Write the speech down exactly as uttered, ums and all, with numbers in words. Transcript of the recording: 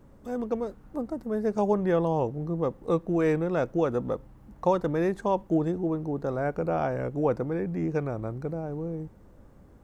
ไม่มันก็ไม่มันก็จะไม่ใช่เขาคนเดียวหรอกมันคือแบบเออกูเองนั่นแหละกูอาจจะแบบเขาอาจจะไม่ได้ชอบกูที่กูเป็นกูแต่แรกก็ได้อะกูอาจจะไม่ได้ดีขนาดนั้นก็ได้เว้ย